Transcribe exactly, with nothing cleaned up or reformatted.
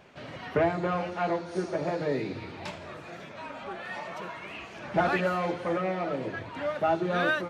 Brown belt adult super heavy. Fabio Ferrari. Fabio Ferrari.